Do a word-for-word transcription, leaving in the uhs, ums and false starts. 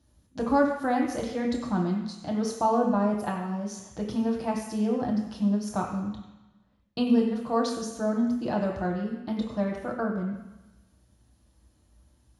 The court of France adhered to Clement, and was followed by its allies, the King of Castile and the King of Scotland. England, of course, was thrown into the other party, and declared for Urban.